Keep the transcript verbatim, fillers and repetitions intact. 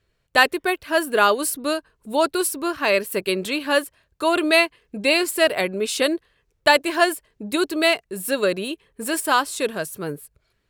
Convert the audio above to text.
تَتہِ پٮ۪ٹھ حظ درٛاوُس بہٕ ووتُس بہٕ ہایر سیکنڈری حظ کوٚر مےٚ دیوسر ایڈمِشن تَتہِ حظ دیُت مےٚ زٕ ؤری زٕ ساس شُراہَس منٛز۔